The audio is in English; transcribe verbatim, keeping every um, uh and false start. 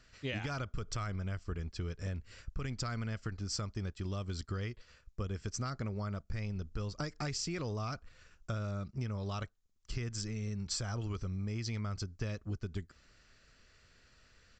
Yeah. You got to put time and effort into it, and putting time and effort into something that you love is great. But if it's not going to wind up paying the bills, I, I see it a lot. Uh, you know, a lot of kids in saddled with amazing amounts of debt with the degree.